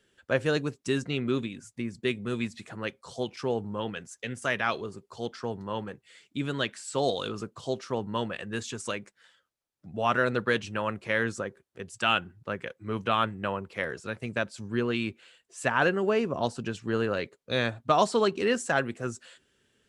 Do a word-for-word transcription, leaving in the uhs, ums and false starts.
But I feel like with Disney movies, these big movies become like cultural moments. Inside Out was a cultural moment. Even like Soul, it was a cultural moment. And this just like water on the bridge, no one cares, like it's done, like it moved on, no one cares. And I think that's really sad in a way, but also just really like eh. But also like it is sad because